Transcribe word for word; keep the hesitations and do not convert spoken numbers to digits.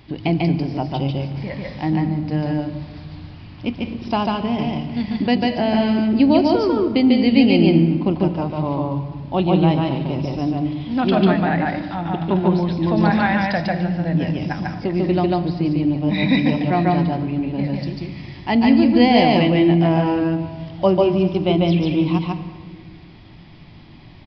to enter the subject, yes. and uh, it, it starts there. But uh, you've also been living in Kolkata for all your life, I guess. And not all my life, uh, for, most, for my higher studies and then yes. now. So we belong to the same university, you're from Jadavpur University. Yes. And, and you were there when uh, all these events really happened.